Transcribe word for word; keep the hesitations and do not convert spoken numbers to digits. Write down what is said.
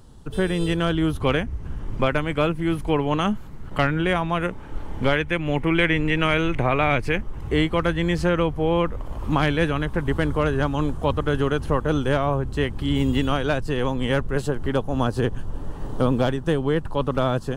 গালফের engine oil use করে, but আমি Gulf use করব না। কারেন্টলি আমার গাড়িতে মোটুলের ইঞ্জিন অয়েল ঢালা আছে। এই কটা জিনিসের ওপর মাইলেজ অনেকটা ডিপেন্ড করে, যেমন কতটা জোরে থ্রটেল দেওয়া হচ্ছে, কি ইঞ্জিন অয়েল আছে এবং এয়ার প্রেশার কীরকম আছে এবং গাড়িতে ওয়েট কতটা আছে।